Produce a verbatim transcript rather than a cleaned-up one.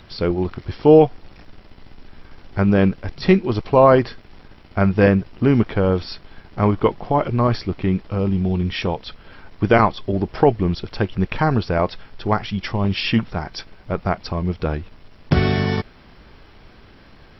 So we'll look at before, and then a tint was applied, and then Luma curves, and we've got quite a nice looking early morning shot without all the problems of taking the cameras out to actually try and shoot that at that time of day.